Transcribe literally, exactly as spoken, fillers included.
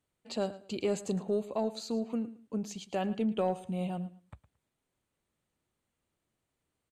die erst den Hof aufsuchen und sich dann dem Dorf nähern.